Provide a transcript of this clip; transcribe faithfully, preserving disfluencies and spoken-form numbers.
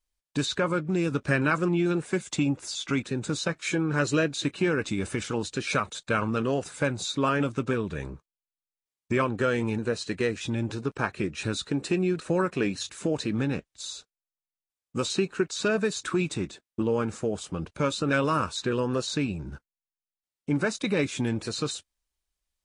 Discovered near the Penn Avenue and fifteenth Street intersection has led security officials to shut down the north fence line of the building. The ongoing investigation into the package has continued for at least forty minutes. The Secret Service tweeted, "Law enforcement personnel are still on the scene. Investigation into suspicious